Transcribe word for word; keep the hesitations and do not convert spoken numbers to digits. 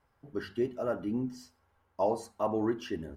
Besteht allerdings aus Aborigines.